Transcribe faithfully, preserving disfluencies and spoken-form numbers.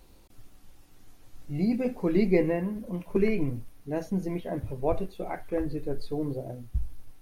Liebe Kolleginnen und Kollegen, lassen Sie mich ein paar Worte zur aktuellen Situation sagen.